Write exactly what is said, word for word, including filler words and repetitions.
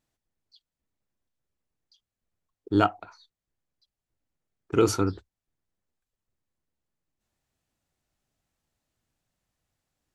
لا. كروسورد.